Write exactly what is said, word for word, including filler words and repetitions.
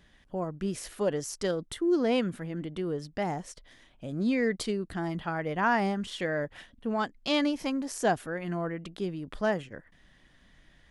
Poor beast's foot is still too lame for him to do his best, and you're too kind-hearted, I am sure, to want anything to suffer in order to give you pleasure."